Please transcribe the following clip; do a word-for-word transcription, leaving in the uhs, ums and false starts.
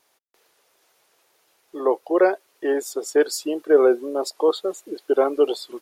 Locura es hacer siempre las mismas cosas esperando resultados.